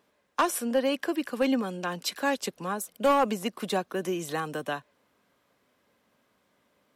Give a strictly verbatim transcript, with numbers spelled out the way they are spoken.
Aslında Reykjavik Havalimanı'ndan çıkar çıkmaz doğa bizi kucakladı İzlanda'da.